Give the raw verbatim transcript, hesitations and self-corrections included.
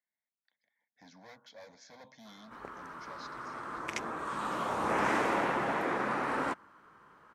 His works are The Philippine and The Just